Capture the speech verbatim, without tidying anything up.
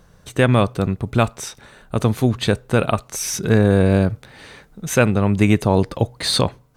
riktiga möten på plats, att de fortsätter att eh, sända dem digitalt också.